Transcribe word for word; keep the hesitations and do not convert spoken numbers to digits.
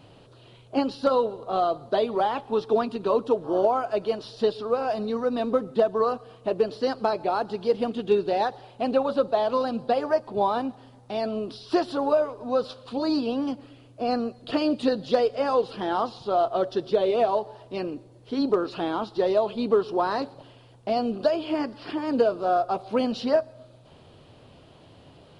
And so uh, Barak was going to go to war against Sisera, and you remember Deborah had been sent by God to get him to do that. And there was a battle, and Barak won, and Sisera was fleeing and came to Jael's house, uh, or to Jael in Heber's house, Jael, Heber's wife, and they had kind of a, a friendship.